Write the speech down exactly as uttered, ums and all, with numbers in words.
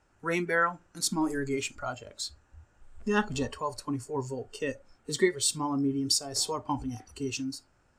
rain barrel, and small irrigation projects. The AquaJet twelve twenty-four volt kit is great for small and medium-sized solar pumping applications,